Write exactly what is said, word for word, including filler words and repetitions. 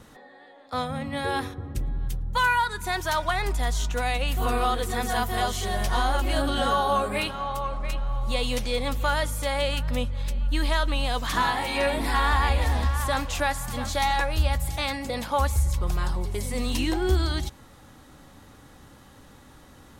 Oh no. For all the times I went astray, for all the times I fell short of your glory. Yeah, you didn't forsake me. You held me up higher and higher. Some trust in chariots and in horses, but my hope is in you.